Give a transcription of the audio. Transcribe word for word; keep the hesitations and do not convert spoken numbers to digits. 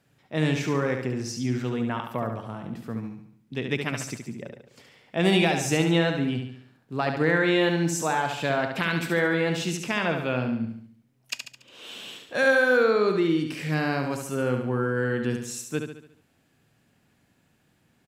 And then Shurik is usually not far behind from, they, they kind of stick together. And then you got Xenia, the librarian slash uh, contrarian. She's kind of, um, oh, the, uh, what's the word? It's the